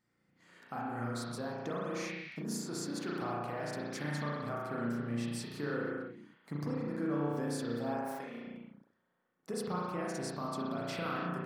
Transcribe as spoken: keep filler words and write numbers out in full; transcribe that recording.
I'm your host, Zach Donish, and this is a sister podcast of Transforming Healthcare Information Security, completing the good old this or that theme. This podcast is sponsored by Chime, the